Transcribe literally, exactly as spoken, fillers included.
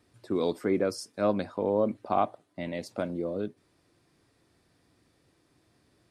to Alfreda's El Mejor pub en Español.